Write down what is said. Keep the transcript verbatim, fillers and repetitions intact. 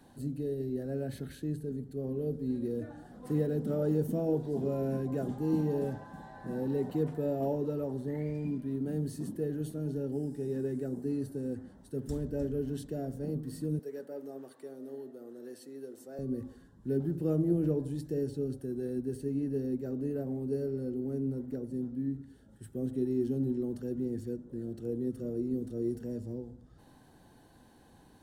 dit qu'elle allait la chercher, cette victoire-là, puis qu'elle allait travailler fort pour euh, garder euh, euh, l'équipe euh, hors de leur zone, puis même si c'était juste un zéro, qu'elle allait garder ce pointage-là jusqu'à la fin, puis si on était capable d'en marquer un autre, ben, on allait essayer de le faire, mais le but premier aujourd'hui, c'était ça, c'était de, d'essayer de garder la rondelle loin de notre gardien de but. Puis je pense que les jeunes, ils l'ont très bien fait, ils ont très bien travaillé, ils ont travaillé très fort.